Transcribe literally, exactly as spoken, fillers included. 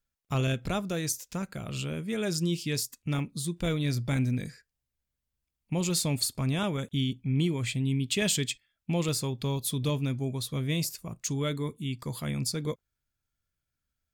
ale prawda jest taka, że wiele z nich jest nam zupełnie zbędnych. Może są wspaniałe i miło się nimi cieszyć, może są to cudowne błogosławieństwa czułego i kochającego